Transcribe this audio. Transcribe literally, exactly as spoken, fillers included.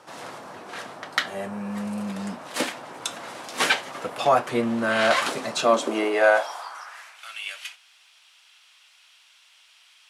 Um, the piping, uh, I think they charged me uh, only